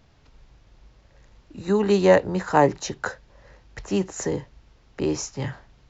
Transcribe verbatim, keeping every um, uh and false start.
юлия михальчик птицы песня